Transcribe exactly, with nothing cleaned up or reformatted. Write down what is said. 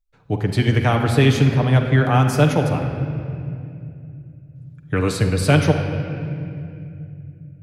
We'll continue the conversation coming up here on Central Time. You're listening to Central